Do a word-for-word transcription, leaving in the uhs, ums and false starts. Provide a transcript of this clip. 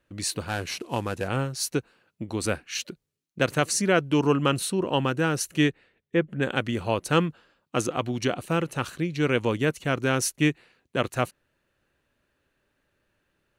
بیست و هشت آمده است گذشت. در تفسیر الدرالمنصور آمده است که ابن ابی حاتم از ابو جعفر تخریج روایت کرده است که در تف...